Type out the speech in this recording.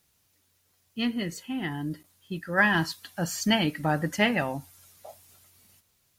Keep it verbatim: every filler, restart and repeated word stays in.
In his hand he grasped a snake by the tail.